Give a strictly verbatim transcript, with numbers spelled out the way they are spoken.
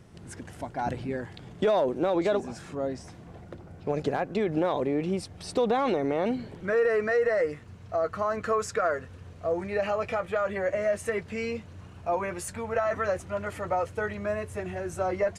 Let's get the fuck out of here. Yo, no, we gotta... Jesus Christ. You wanna get out? Dude, no, dude. He's still down there, man. Mayday, mayday. Uh, calling Coast Guard. Uh, we need a helicopter out here ASAP. Uh, we have a scuba diver that's been under for about thirty minutes and has uh, yet